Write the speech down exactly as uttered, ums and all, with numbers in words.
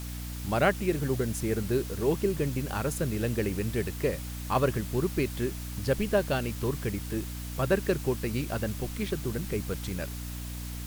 மராட்டியர்களுடன் சேர்ந்து ரோஹில்கண்டின் அரச நிலங்களை வென்றெடுக்க அவர்கள் பொறுப்பேற்று ஜபிதா கானைத் தோற்கடித்து பதர்கர் கோட்டையை அதன் பொக்கிஷத்துடன் கைப்பற்றினர்.